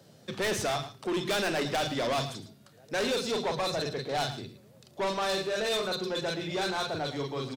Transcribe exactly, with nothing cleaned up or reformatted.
pesa kulingana na idadi ya watu, na hiyo sio kwa basari peke yake, kwa maendeleo, na tumejadiliana hata na viongozi